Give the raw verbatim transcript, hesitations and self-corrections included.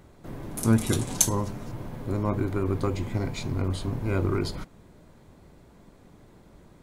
Okay, well, there might be a bit of a dodgy connection there or something. Yeah, there is.